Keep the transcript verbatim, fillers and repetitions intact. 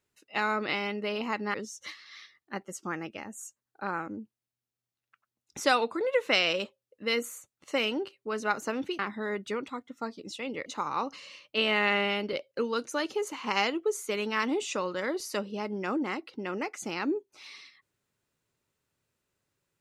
um, and they had not at this point, I guess. Um, so according to Faye, this thing was about seven feet. I heard "Don't talk to fucking stranger" tall, and it looked like his head was sitting on his shoulders, so he had no neck, no neck Sam.